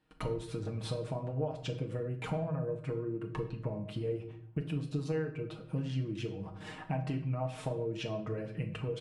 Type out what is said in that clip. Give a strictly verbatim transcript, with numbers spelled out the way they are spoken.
posted himself on the watch at the very corner of the Rue de Petit Banquier, which was deserted as usual, and did not follow Jondrette into it.